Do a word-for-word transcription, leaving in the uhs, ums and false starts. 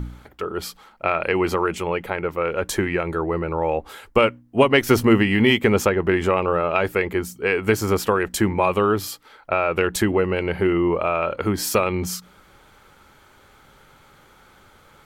actors. Uh, it was originally kind of a, a two younger women role. But what makes this movie unique in the psychobilly genre, I think, is uh, this is a story of two mothers. Uh, they're two women who uh, whose sons